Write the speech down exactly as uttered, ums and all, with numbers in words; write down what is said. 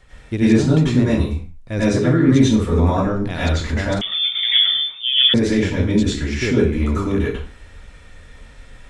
It is none too many, as every reason for the modern as contrasted organization of industry should be included.